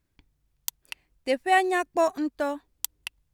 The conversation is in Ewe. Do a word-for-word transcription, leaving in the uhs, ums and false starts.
Teƒea nya kpɔ ŋutɔ.